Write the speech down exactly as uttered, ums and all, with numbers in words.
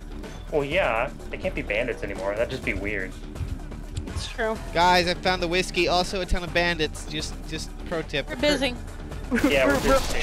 Well, yeah, they can't be bandits anymore. That'd just be weird. It's true. Guys, I found the whiskey. Also, a ton of bandits. Just, just pro tip. We're busy. Yeah, we're busy.